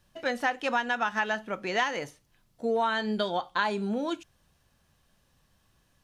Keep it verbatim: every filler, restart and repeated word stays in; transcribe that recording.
Pensar que van a bajar las propiedades cuando hay mucho